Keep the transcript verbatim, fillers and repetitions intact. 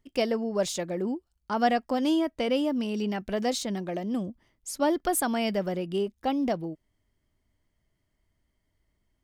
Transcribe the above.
ಕೆಲವು ವರ್ಷಗಳು, ಅವರ ಕೊನೆಯ ತೆರೆಯ ಮೇಲಿನ ಪ್ರದರ್ಶನಗಳನ್ನು ಸ್ವಲ್ಪ ಸಮಯದವರೆಗೆ ಕಂಡವು.